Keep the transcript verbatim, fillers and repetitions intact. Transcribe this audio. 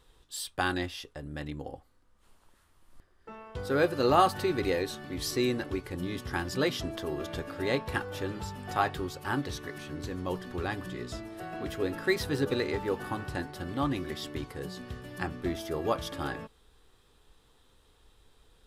Spanish, and many more. So over the last two videos, we've seen that we can use translation tools to create captions, titles and descriptions in multiple languages, which will increase visibility of your content to non-English speakers and boost your watch time.